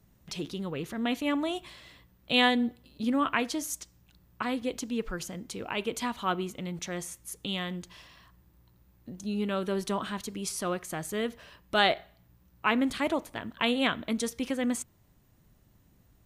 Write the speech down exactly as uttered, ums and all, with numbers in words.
taking away from my family. And you know what? I just, I get to be a person too. I get to have hobbies and interests, and you know, those don't have to be so excessive, but I'm entitled to them. I am. And just because I'm a